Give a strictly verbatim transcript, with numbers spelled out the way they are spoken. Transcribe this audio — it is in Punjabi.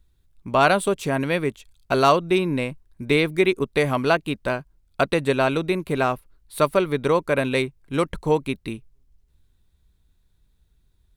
ਬਾਰਾਂ ਸੌ ਛਿਆਨਵੇਂ ਵਿੱਚ ਅਲਾਊਦੀਨ ਨੇ ਦੇਵਗਿਰੀ ਉੱਤੇ ਹਮਲਾ ਕੀਤਾ ਅਤੇ ਜਲਾਲੂਦੀਨ ਖ਼ਿਲਾਫ਼ ਸਫ਼ਲ ਵਿਦਰੋਹ ਕਰਨ ਲਈ ਲੁੱਟ ਖੋਹ ਕੀਤੀ।